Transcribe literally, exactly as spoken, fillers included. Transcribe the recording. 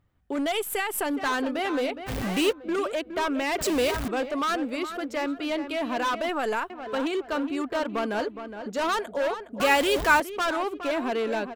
उन्नैस सए सन्तानबे मे डीप ब्लू एकटा मैच मे वर्तमान विश्व चैंपियन के हराबय वाला पहिल कंप्यूटर बनल जहन ओ गैरी कास्पारोव के हरेलक।